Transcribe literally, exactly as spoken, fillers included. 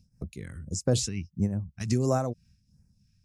care, especially, you know, I do a lot of